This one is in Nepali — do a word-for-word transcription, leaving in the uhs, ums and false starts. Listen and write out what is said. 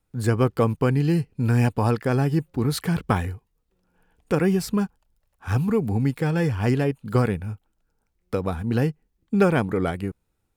जब कम्पनीले नयाँ पहलका लागि पुरस्कार पायो तर यसमा हाम्रो भूमिकालाई हाइलाइट गरेन तब हामीलाई नराम्रो लाग्यो।